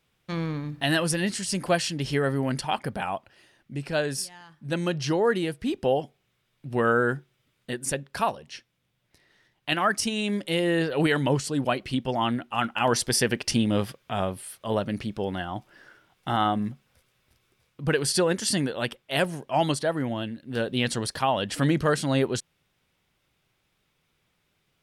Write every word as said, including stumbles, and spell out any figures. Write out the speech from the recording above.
Mm. And that was an interesting question to hear everyone talk about, because yeah. the majority of people were, it said college. And our team is, we are mostly white people on, on our specific team of, of eleven people now. Um, but it was still interesting that like every, almost everyone, the, the answer was college. For me personally, it was